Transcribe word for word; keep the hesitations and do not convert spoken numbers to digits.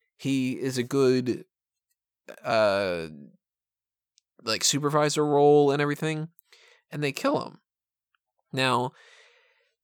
he is a good uh like supervisor role and everything, and they kill him. Now,